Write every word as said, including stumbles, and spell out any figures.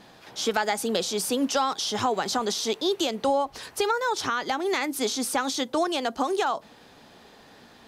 事发在新北市新庄，十号晚上的十一点多，警方调查两名男子是相识多年的朋友。